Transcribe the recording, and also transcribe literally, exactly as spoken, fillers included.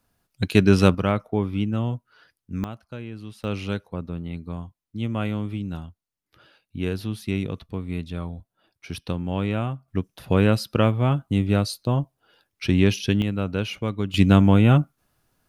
A kiedy zabrakło wino, matka Jezusa rzekła do niego: nie mają wina. Jezus jej odpowiedział: czyż to moja lub twoja sprawa, niewiasto? Czy jeszcze nie nadeszła godzina moja?